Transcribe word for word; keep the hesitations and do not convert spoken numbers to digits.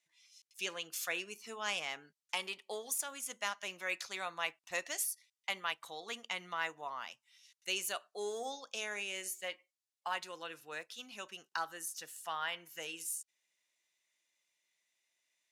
feeling free with who I am. And it also is about being very clear on my purpose and my calling and my why. These are all areas that I do a lot of work in, helping others to find these